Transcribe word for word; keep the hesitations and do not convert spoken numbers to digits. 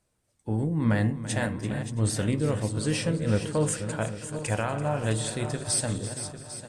U Men Chandy was the Leader of Opposition in the twelfth Kerala Legislative Assembly.